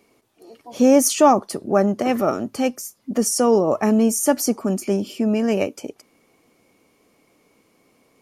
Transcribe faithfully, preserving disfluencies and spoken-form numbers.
He is shocked when Devon takes the solo and is subsequently humiliated.